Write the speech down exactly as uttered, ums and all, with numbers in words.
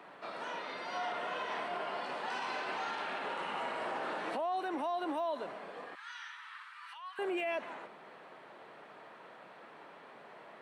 Hold him, hold him, hold him. Hold him yet.